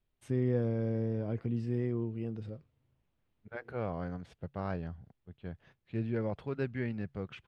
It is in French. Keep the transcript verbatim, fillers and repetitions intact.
C'est euh, alcoolisé ou rien de ça. D'accord, ouais, non, mais c'est pas pareil, hein. Ok. Parce qu'il y a dû y avoir trop d'abus à une époque, je